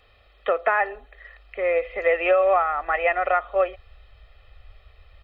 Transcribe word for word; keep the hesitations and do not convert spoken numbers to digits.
total que se le dio a Mariano Rajoy